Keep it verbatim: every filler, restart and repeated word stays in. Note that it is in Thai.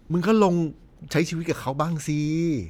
มึงก็ลงใช้ชีวิตกับเขาบ้างสิ